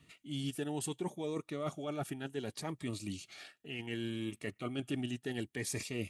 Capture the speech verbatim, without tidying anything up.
Y tenemos otro jugador que va a jugar la final de la Champions League, en el que actualmente milita en el P S G.